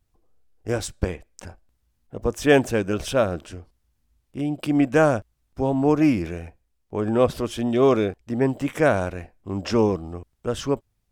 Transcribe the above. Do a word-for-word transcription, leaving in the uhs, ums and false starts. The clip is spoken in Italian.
e aspetta. La pazienza è del saggio. In chi mi dà può morire, o il nostro Signore dimenticare un giorno la sua